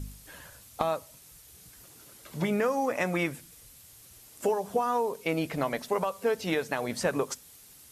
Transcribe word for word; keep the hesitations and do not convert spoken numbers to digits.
Uh, we know, and we've, for a while in economics, for about thirty years now, we've said, look,